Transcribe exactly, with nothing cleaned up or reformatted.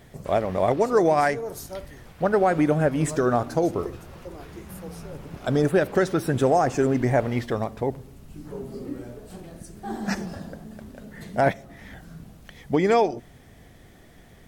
I don't know. I wonder why. Wonder why we don't have Easter in October. I mean, if we have Christmas in July, shouldn't we be having Easter in October? All right. Well, you know,